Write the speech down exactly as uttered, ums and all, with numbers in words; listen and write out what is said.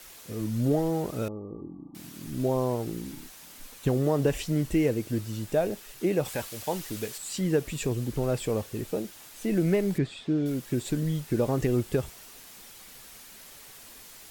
euh, moins, euh, moins, qui ont moins d'affinité avec le digital, et leur faire comprendre que bah, s'ils appuient sur ce bouton-là sur leur téléphone, c'est le même que, ce, que celui que leur interrupteur